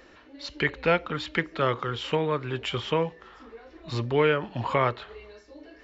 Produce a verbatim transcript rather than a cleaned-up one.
спектакль спектакль соло для часов с боем мхат